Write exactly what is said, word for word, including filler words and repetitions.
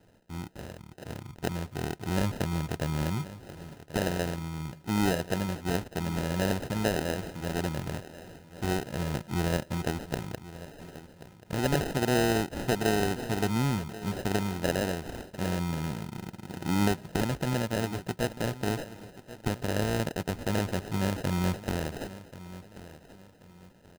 tenemos lanzamiento también, y tenemos web, tenemos la agenda de veremos y la entrevistando. Además sobre, sobre, sobre mí y sobre mis valores, lo que podemos también hacer de este podcast es preparar a personas afines a nuestras